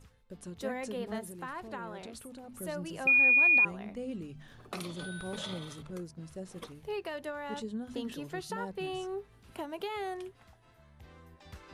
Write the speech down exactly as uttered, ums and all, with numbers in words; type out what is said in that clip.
Dora gave us five dollars, so we owe her one dollar. Daily, and is a compulsion as opposed necessity. There you go, Dora. Which is nothing Thank you for shopping. Madness. Come again.